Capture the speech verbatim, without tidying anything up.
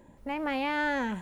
ได้ไหมอ่ะ